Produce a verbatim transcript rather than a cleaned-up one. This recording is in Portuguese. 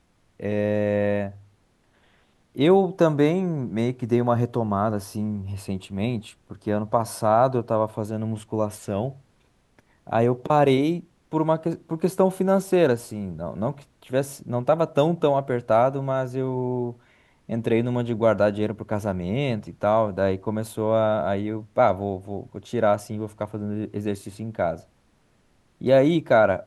É, Eu também meio que dei uma retomada assim recentemente, porque ano passado eu tava fazendo musculação, aí eu parei por uma que- por questão financeira assim, não, não que tivesse, não tava tão tão apertado, mas eu entrei numa de guardar dinheiro pro casamento e tal, daí começou a aí eu, pá, vou, vou, vou tirar assim, vou ficar fazendo exercício em casa. E aí, cara,